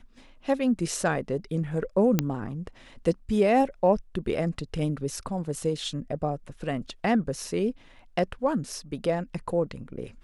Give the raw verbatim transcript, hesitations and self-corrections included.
Having decided in her own mind that Pierre ought to be entertained with conversation about the French embassy, at once began accordingly.